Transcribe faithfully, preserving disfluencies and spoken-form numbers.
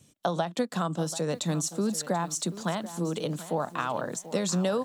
Electric composter that turns food scraps to plant food in four hours. There's no